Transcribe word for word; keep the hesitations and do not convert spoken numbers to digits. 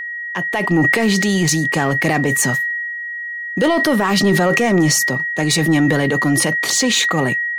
A tak mu každý říkal Krabicov. Bylo to vážně velké město, takže v něm byly dokonce tři školy